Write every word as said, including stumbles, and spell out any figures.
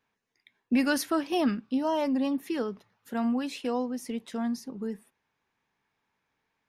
Because for him you are a green field, from which he always returns with.